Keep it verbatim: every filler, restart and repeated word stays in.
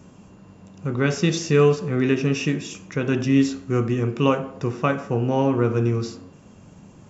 Aggressive sales and relationship strategies will be employed to fight for more revenues